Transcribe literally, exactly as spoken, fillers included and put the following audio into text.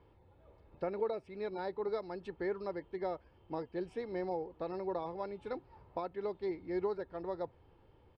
తను కూడా సీనియర్ నాయకుడిగా మంచి పేరున్న వ్యక్తిగా మాకు తెలిసి మేము తనను కూడా ఆహ్వానించడం, పార్టీలోకి ఈ రోజు కండువా